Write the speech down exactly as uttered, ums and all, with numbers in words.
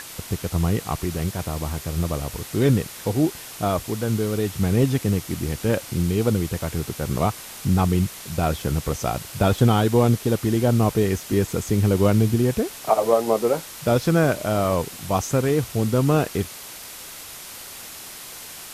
එක තමයි අපි දැන් කතා බහ කරන්න බලාපොරොත්තු වෙන්නේ. ඔහු ෆුඩ් ඇන්ඩ් බෙවරේජ් මැනේජර් කෙනෙක් විදිහට මේ වන විට කටයුතු කරනවා නමින් දර්ශන ප්‍රසාද්. දර්ශන ආයුබෝවන් කියලා පිළිගන්නවා අපේ එස් බී එස් සිංහල ගුවන්විදුලියට. ආයුබෝවන් මధుර. දර්ශන වසරේ හොඳම